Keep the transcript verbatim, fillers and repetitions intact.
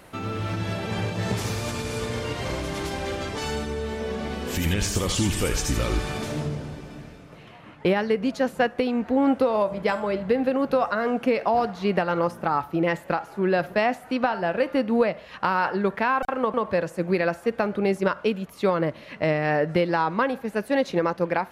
Finestra sul Festival. E alle diciassette in punto vi diamo il benvenuto anche oggi dalla nostra finestra sul Festival. Rete due a Locarno per seguire la settantunesima edizione eh, della manifestazione cinematografica